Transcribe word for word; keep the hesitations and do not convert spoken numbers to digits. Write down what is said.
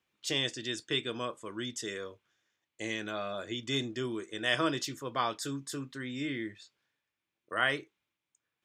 chance to just pick him up for retail, and uh, he didn't do it. And that hunted you for about two, two, three years, right?